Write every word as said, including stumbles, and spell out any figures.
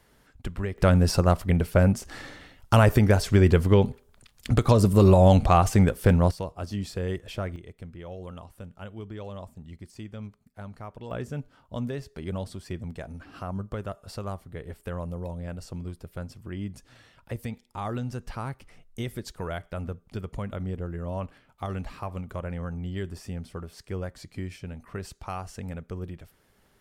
to break down this South African defence. And I think that's really difficult because of the long passing that Finn Russell, as you say, Shaggy, it can be all or nothing. And it will be all or nothing. You could see them um, capitalising on this, but you can also see them getting hammered by that South Africa if they're on the wrong end of some of those defensive reads. I think Ireland's attack, if it's correct, and the, to the point I made earlier on, Ireland haven't got anywhere near the same sort of skill execution and crisp passing and ability to